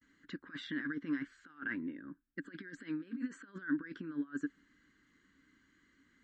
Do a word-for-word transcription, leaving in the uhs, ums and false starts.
to question everything I thought I knew. It's like you were saying, maybe the cells aren't breaking the laws of